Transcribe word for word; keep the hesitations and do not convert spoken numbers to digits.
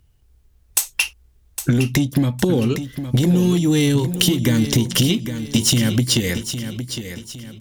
Lutic mapol ginongo yweo ki i gang ticgi i ceng abicel.